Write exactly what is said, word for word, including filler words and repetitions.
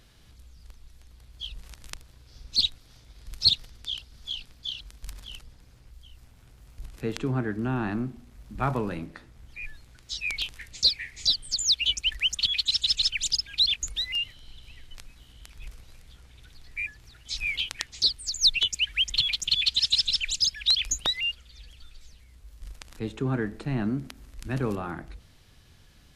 Page two hundred nine, bobolink. Page two hundred ten, meadowlark.